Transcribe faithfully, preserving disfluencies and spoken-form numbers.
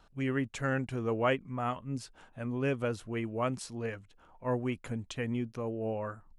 We return to the White Mountains and live as we once lived, or we continued the war.